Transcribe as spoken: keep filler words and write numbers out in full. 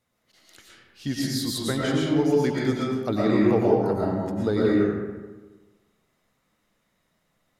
His suspension was lifted a little over a month later.